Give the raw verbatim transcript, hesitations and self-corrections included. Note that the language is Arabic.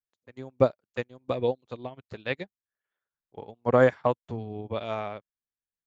تاني يوم بقى تاني يوم بقى باقوم مطلّعه من التلاجة، وأقوم رايح حاطّه بقى